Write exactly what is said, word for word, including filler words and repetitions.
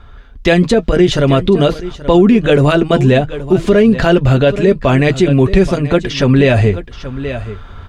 त्यांच्या परिश्रमातूनच पौडी गढवाल मधल्या उफरैंखाल भागातले पाण्याचे मोठे संकट शमले आहे.